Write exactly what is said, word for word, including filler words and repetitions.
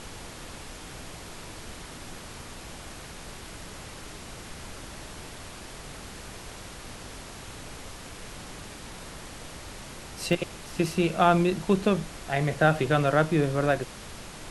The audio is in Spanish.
Sí, sí, sí. Ah, mi- justo ahí me estaba fijando rápido, es verdad que